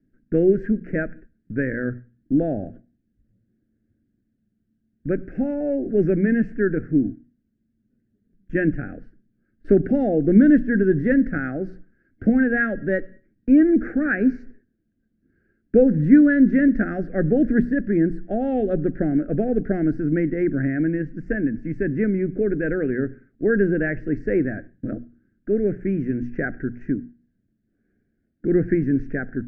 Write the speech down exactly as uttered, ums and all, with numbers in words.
those who kept their law. But Paul was a minister to who? Gentiles. So Paul, the minister to the Gentiles, pointed out that in Christ, both Jew and Gentiles are both recipients all of the promise of all the promises made to Abraham and his descendants. You said, Jim, you quoted that earlier. Where does it actually say that? Well, go to Ephesians chapter two. Go to Ephesians chapter